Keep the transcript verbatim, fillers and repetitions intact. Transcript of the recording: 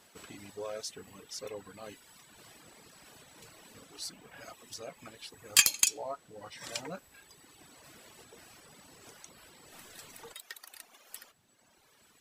the P V blaster and let it set overnight. And we'll see what happens. That one actually has a lock washer on it.